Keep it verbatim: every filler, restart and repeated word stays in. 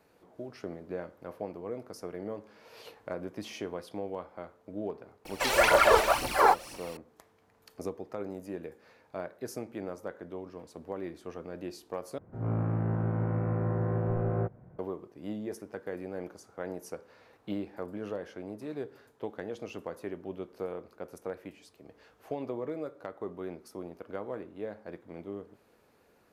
худшими для фондового рынка со времен две тысячи восьмого года. За полторы недели эс энд пи, NASDAQ и Dow Jones обвалились уже на десять процентов. Вывод. И если такая динамика сохранится и в ближайшие недели, то, конечно же, потери будут катастрофическими. Фондовый рынок, какой бы индекс вы ни торговали, я рекомендую